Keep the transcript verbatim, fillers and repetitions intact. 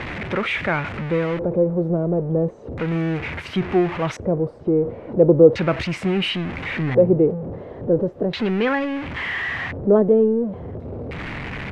Troška byl, tak jak ho známe dnes, plný vtipu, laskavosti, nebo byl třeba přísnější hmm. tehdy. Byl to strašně milej, mladý,